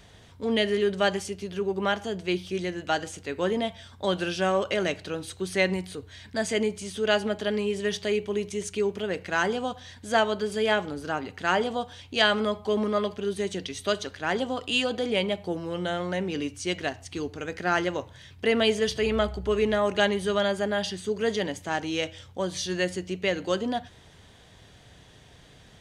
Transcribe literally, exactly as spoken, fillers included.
u nedelju dvadeset drugog marta dve hiljade dvadesete. godine održao elektronsku sednicu. Na sednici su razmatrani izveštaji Policijske uprave Kraljevo, Zavoda za javno zdravlje Kraljevo, Javnog komunalnog preduzeća Čistoća Kraljevo i Odeljenja komunalne milicije Gradske uprave Kraljevo. Prema izveštajima, kupovina organizovana za naše sugrađane starije od šezdeset pet godina